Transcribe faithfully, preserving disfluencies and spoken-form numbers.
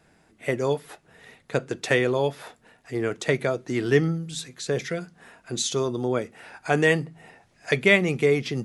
head off, cut the tail off, you know, take out the limbs, et cetera, and store them away. And then again engage in